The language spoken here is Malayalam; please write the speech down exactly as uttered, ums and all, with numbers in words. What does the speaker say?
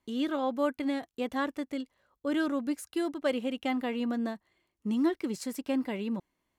ഈ റോബോട്ടിന് യഥാർത്ഥത്തിൽ ഒരു റുബിക്സ് ക്യൂബ് പരിഹരിക്കാൻ കഴിയുമെന്ന് നിങ്ങൾക്ക് വിശ്വസിക്കാൻ കഴിയുമോ?